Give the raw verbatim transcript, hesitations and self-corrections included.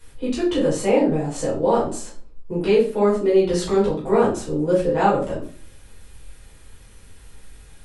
He took to the sand baths at once, and gave forth many disgruntled grunts when lifted out of them.